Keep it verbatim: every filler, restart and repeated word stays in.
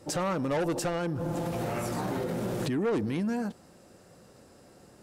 Time and all the time. Do you really mean that?